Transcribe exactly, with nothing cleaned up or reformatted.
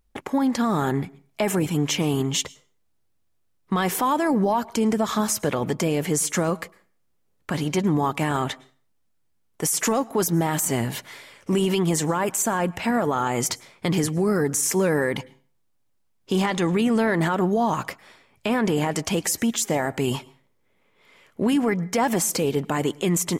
That point on, everything changed. My father walked into the hospital the day of his stroke, but he didn't walk out. The stroke was massive, leaving his right side paralyzed and his words slurred. He had to relearn how to walk, and he had to take speech therapy. We were devastated by the instant